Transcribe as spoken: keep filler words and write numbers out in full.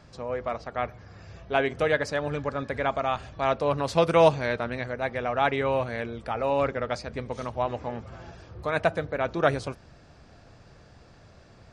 hoy para sacar la victoria, que sabemos lo importante que era para, para todos nosotros. Eh, también es verdad que el horario, el calor, creo que hacía tiempo que no jugábamos con, con estas temperaturas y eso